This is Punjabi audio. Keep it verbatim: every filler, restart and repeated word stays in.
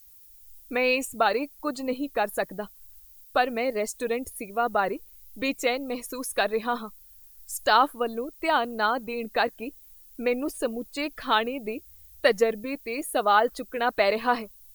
ਮੈਂ ਇਸ ਬਾਰੇ ਕੁੱਝ ਨਹੀਂ ਕਰ ਸਕਦਾ, ਪਰ ਮੈਂ ਰੈਸਟੋਰੈਂਟ ਸੇਵਾ ਬਾਰੇ ਬੇਚੈਨ ਮਹਿਸੂਸ ਕਰ ਰਿਹਾ ਹਾਂ। ਸਟਾਫ ਵੱਲੋਂ ਧਿਆਨ ਨਾ ਦੇਣ ਕਰਕੇ ਮੈਨੂੰ ਸਮੁੱਚੇ ਖਾਣੇ ਦੇ ਤਜਰਬੇ 'ਤੇ ਸਵਾਲ ਚੁੱਕਣਾ ਪੈ ਰਿਹਾ ਹੈ।